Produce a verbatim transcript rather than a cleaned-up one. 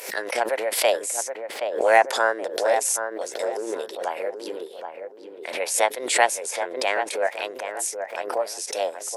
uncovered her face, whereupon the bliss was illuminated by her beauty, and her seven tresses hung down to her ankles like horses' tails.